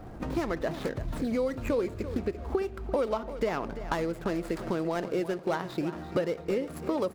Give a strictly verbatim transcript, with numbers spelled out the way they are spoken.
Camera gesture. It's your choice to keep it quick or locked down. i O S twenty-six point one isn't flashy, but it is full of